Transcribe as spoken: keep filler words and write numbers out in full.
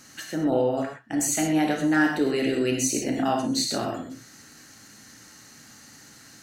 wrth y môr yn syniad ofnadwy i rywun sydd yn ofn storm.